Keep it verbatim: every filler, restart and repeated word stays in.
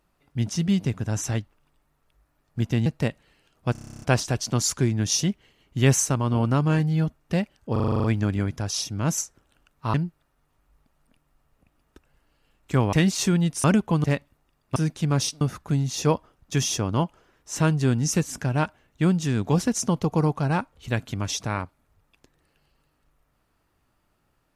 導いてください。御手にあて私たちの救い主イエス様のお名前によってお祈りをいたします。アーメン。今日は先週にマルコの手続きましての福音書じゅっ章のさんじゅうに節からよんじゅうご節のところから開きました。